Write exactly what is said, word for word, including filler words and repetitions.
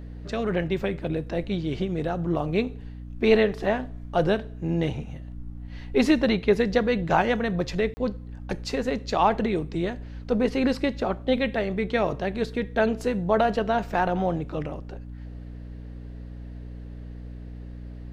अच्छा, और आइडेंटिफाई कर लेता है कि यही मेरा बिलोंगिंग पेरेंट्स है, अदर नहीं है। इसी तरीके से जब एक गाय अपने बछड़े को अच्छे से चाट रही होती है तो बेसिकली उसके चाटने के टाइम पे क्या होता है कि उसके टंग से बड़ा ज़्यादा फेरोमोन निकल रहा होता है।